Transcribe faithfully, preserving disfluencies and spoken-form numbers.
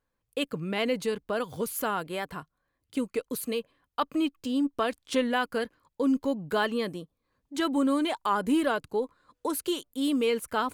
ایک مینیجر پر غصہ آ گیا تھا کیونکہ اس نے اپنی ٹیم پر چلا کر ان کو گالیاں دیں جب انہوں نے آدھی رات کو اس کی ای میلز کا